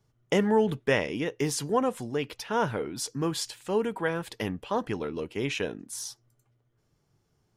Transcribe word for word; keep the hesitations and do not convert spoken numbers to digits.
Emerald Bay is one of Lake Tahoe's most photographed and popular locations.